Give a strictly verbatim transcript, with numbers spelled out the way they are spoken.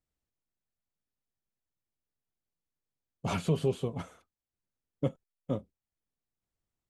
あ、そうそうそう。うん。